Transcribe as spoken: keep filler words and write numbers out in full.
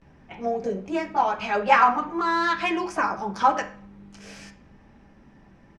แปดโมงถึงเที่ยงต่อแถวยาวมากๆให้ลูกสาวของเขาแต่